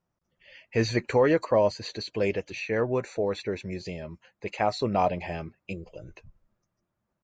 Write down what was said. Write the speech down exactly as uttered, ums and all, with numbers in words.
His Victoria Cross is displayed at the Sherwood Foresters Museum, The Castle, Nottingham, England.